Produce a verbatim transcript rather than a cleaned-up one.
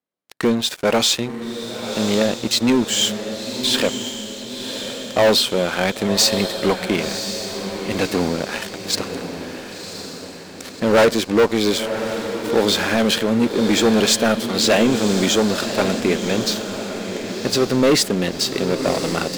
kunst, verrassing en ja, iets nieuws schept. Als we haar tenminste niet blokkeren. En dat doen we eigenlijk. Is dat. En writer's block is dus volgens haar misschien wel niet een bijzondere staat van zijn, van een bijzonder getalenteerd mens. Het is wat de meeste mensen in bepaalde mate